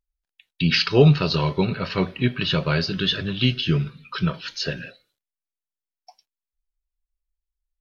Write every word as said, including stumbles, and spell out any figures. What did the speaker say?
Die Stromversorgung erfolgt üblicherweise durch eine Lithium-Knopfzelle.